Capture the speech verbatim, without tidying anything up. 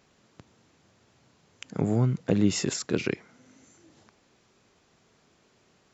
вон алисе скажи